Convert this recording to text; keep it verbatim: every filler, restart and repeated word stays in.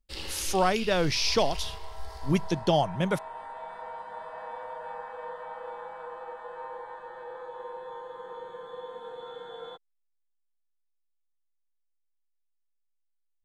Fredo shot with the Don. Remember?